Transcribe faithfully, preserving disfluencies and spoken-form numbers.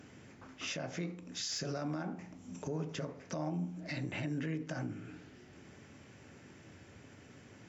Shafiq Selamat, Goh Chok Tong, and Henry Tan.